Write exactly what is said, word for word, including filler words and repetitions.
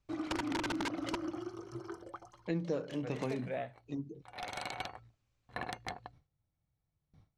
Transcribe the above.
انت انت مفيش طيب. فكرة. انت